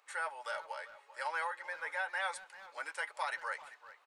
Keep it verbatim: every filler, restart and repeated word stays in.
travel that way. The only argument they got now is when to take a potty break.